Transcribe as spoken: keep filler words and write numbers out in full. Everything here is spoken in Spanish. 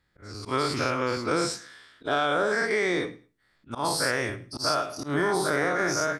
Pues la verdad, la verdad es que, no sé, o sea, me gustaría pensar